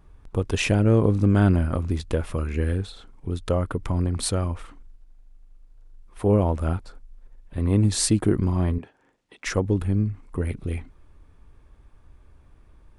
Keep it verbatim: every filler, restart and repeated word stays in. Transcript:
But the shadow of the manner of these Defarges was dark upon himself. For all that, and in his secret mind, it troubled him greatly.